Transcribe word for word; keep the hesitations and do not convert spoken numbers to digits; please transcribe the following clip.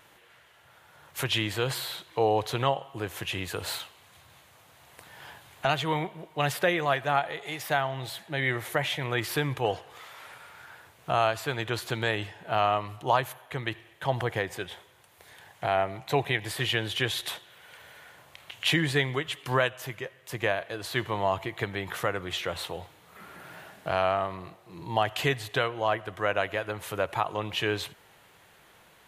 for Jesus or to not live for Jesus. And actually, when, when I state it like that, it, it sounds maybe refreshingly simple. Uh, it certainly does to me. Um, life can be complicated. Um, talking of decisions, just choosing which bread to get to get at the supermarket can be incredibly stressful. Um, my kids don't like the bread I get them for their packed lunches.